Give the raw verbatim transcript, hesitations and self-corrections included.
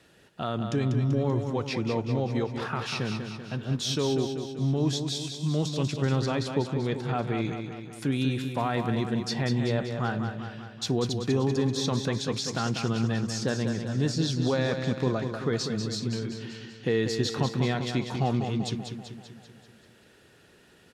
um, doing more of what you love, more of your passion. And, and so most, most entrepreneurs I've spoken with have a three, five, and even ten-year plan towards building something substantial and then selling it. And this is where people like Chris and his, you know, his, his company actually come into